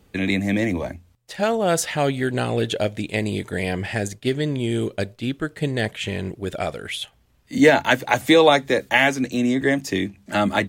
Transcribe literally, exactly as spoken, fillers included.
affinity in him anyway. Tell us how your knowledge of the Enneagram has given you a deeper connection with others. Yeah, I, I feel like that as an Enneagram two, um, I